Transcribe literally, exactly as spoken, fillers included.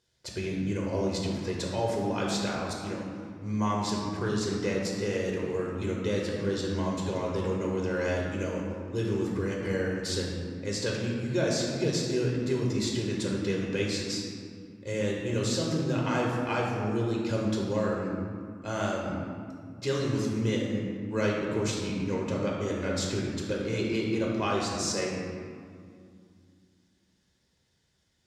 to be in, you know, all these different things, awful lifestyles, you know, mom's in prison, dad's dead, or, you know, dad's in prison, mom's gone, they don't know where they're at, you know, living with grandparents and, and stuff. You, you guys, you guys deal, deal with these students on a daily basis. And, you know, something that I've, I've really come to learn, um, dealing with men, right? Of course, you know, we're talking about men, not students, but it, it, it applies the same.